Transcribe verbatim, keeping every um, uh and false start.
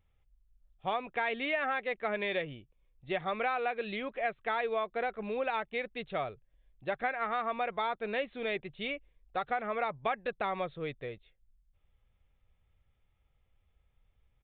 हम काल्हिए अहाँकेँ कहने रही जे हमरा लग ल्यूक स्काईवॉकरक मूल आकृति छल। जखन अहाँ हमर बात नहि सुनैत छी तखन हमरा बड्ड तामस होइत अछि।